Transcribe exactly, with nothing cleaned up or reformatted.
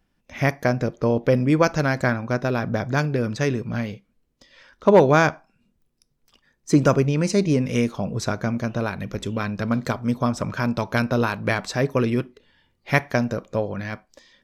แฮกการเติบโตเป็นวิวัฒนาการของการตลาดแบบดั้งเดิมใช่หรือไม่เขาบอกว่าสิ่งต่อไปนี้ไม่ใช่ ดี เอ็น เอ ของอุตสาหกรรมการตลาดในปัจจุบันแต่มันกลับมีความสำคัญต่อการตลาดแบบใช้กลยุทธ์แฮกการเติบโตนะครับ